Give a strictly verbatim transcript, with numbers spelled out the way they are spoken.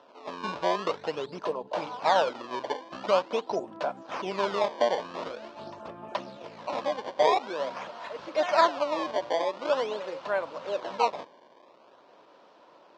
In fondo, come dicono qui a Hollywood, ciò che conta sono le apparenze. Oh, this is fabulous. It's unbelievable. It really is incredible. It looks